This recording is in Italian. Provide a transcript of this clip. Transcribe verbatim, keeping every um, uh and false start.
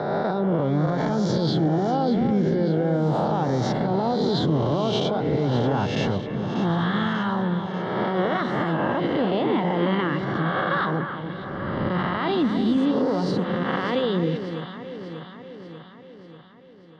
Allora, vacanze su Alpi per fare scalate su roccia e ghiaccio. Wow! Stai proprio bene ad allenarti. Fare il fisico a superare